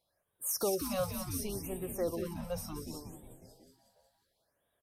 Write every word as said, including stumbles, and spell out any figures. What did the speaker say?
Skull County seized and disabling the missiles.